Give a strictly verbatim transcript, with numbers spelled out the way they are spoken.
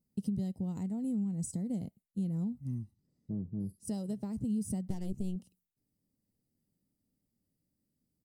it can be like, well, I don't even want to start it, you know? Mm-hmm. So the fact that you said that, I think